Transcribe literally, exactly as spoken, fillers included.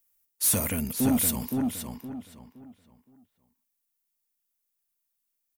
Sören Olsson.